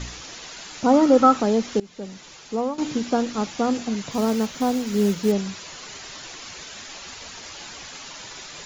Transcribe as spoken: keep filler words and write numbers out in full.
Paya Lebar Fire Station, Lorong Pisang Asam and Peranakan Museum.